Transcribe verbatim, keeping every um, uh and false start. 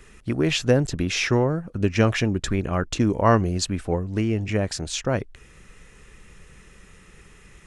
You wish then to be sure of the junction between our two armies before Lee and Jackson strike.